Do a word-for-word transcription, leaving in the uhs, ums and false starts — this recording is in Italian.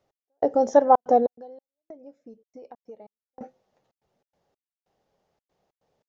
È conservata alla Galleria degli Uffizi a Firenze.